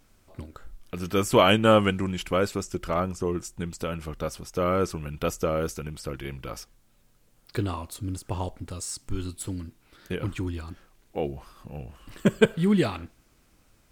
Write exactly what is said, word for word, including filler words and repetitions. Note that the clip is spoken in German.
Also das ist so einer, wenn du nicht weißt, was du tragen sollst, nimmst du einfach das, was da ist. Und wenn das da ist, dann nimmst du halt eben das. Genau, zumindest behaupten das böse Zungen. Ja. Und Julian. Oh, oh. Julian.